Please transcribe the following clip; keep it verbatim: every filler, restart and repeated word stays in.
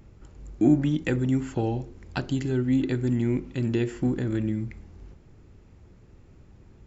Ubi Avenue four Artillery Avenue and Defu Avenue